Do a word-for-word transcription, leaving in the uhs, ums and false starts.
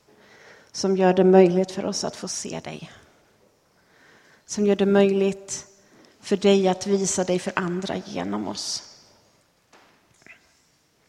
Som gör det möjligt för oss att få se dig. Som gör det möjligt för dig att visa dig för andra genom oss.